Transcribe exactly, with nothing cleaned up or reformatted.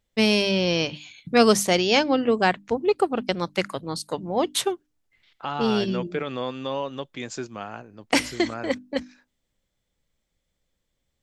Me, me gustaría en un lugar público porque no te conozco mucho Ah, no, y pero no, no, no pienses mal, no pienses mal.